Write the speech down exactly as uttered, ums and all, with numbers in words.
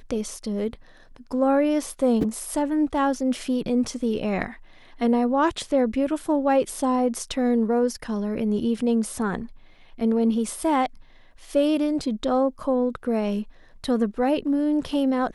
they stood, the glorious things seven thousand feet into the air, and I watched their beautiful white sides turn rose color in the evening sun, and when he set, fade into dull cold gray, till the bright moon came out